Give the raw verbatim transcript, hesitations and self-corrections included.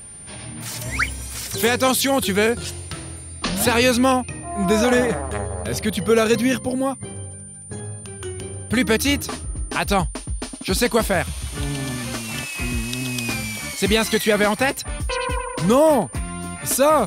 Fais attention, tu veux? Sérieusement? Désolé. Est-ce que tu peux la réduire pour moi? Plus petite? Attends, je sais quoi faire. C'est bien ce que tu avais en tête? Non! Ça!